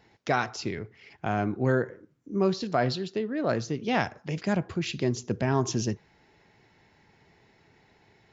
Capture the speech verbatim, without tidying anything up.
got to, um, where most advisors, they realize that, yeah, they've got to push against the balances.